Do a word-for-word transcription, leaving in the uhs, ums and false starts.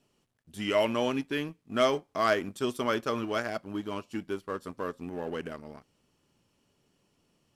Do y'all know anything? No? All right, until somebody tells me what happened, we're going to shoot this person first and move our way down the line.